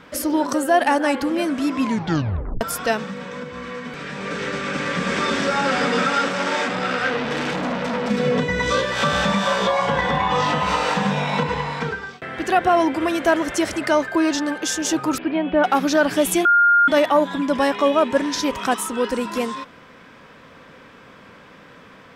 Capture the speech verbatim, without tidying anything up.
Сұлу қыздар ән айту мен би билеуге қатысты. Петропавл гуманитарлық техникалық колледжінің үшінші курс студенті Ақжар Хасен бұндай ауқымды байқауға бірінші рет қатысып отыр екен.